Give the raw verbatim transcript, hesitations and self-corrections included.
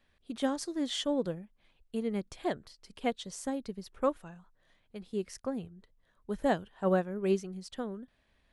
He jostled his shoulder in an attempt to catch a sight of his profile, and he exclaimed, without, however, raising his tone,